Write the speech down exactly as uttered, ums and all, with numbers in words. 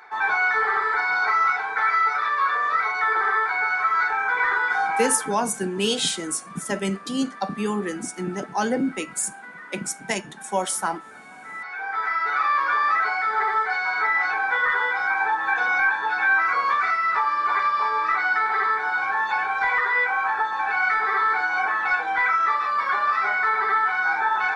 This was the nation's seventeenth appearance in the Olympics, except for some